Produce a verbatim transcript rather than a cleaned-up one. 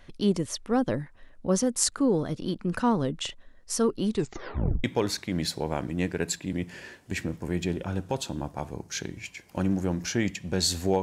Edith's brother was at school at Eton College, so Edith... I polskimi słowami, nie greckimi, byśmy powiedzieli, ale po co ma Paweł przyjść? Oni mówią, przyjdź bez zwłoki.